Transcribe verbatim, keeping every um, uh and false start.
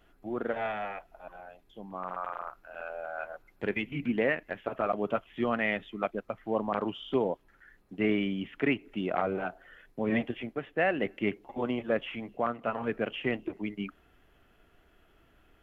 pur eh, insomma eh, prevedibile, è stata la votazione sulla piattaforma Rousseau dei iscritti al Movimento cinque Stelle, che con il cinquantanove per cento, quindi